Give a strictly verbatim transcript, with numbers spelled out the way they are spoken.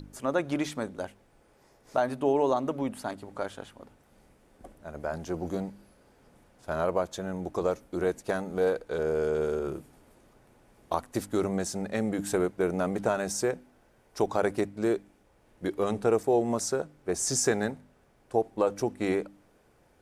da girişmediler. Bence doğru olan da buydu sanki bu karşılaşmada. Yani bence bugün Fenerbahçe'nin bu kadar üretken ve e, aktif görünmesinin en büyük sebeplerinden bir tanesi çok hareketli bir ön tarafı olması ve Sisse'nin topla çok iyi